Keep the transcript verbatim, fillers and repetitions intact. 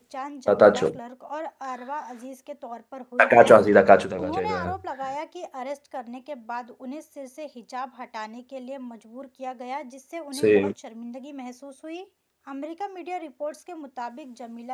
चांद जमीला क्लर्क और अरवा अजीज के तौर पर हुई। उन्होंने आरोप लगाया कि अरेस्ट करने के बाद उन्हें सिर से हिजाब हटाने के लिए मजबूर किया गया, जिससे उन्हें बहुत शर्मिंदगी महसूस हुई। अमेरिका मीडिया रिपोर्ट्स के मुताबिक जमीला